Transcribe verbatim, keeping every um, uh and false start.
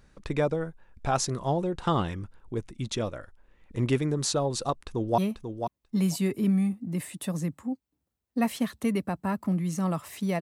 together, passing all their time with each other, and giving themselves up to the one to the one. Les yeux émus des futurs époux, la fierté des papas conduisant leur fille à